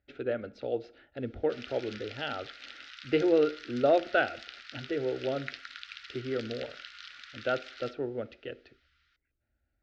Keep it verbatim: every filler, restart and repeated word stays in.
for them and solves an important problem they have, they will love that and they will want to hear more. And that's that's where we want to get to.